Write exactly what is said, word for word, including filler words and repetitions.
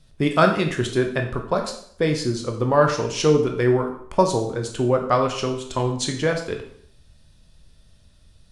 The uninterested and perplexed faces of the marshals showed that they were puzzled as to what Balashëv's tone suggested.